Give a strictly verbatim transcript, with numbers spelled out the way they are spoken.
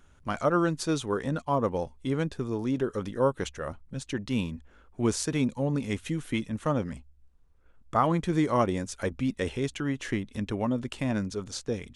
My utterances were inaudible even to the leader of the orchestra, Mister Dean, who was sitting only a few feet in front of me. Bowing to the audience, I beat a hasty retreat into one of the canyons of the stage.